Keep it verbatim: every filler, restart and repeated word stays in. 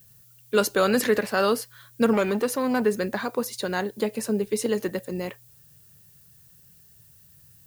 Los peones retrasados normalmente son una desventaja posicional ya que son difíciles de defender.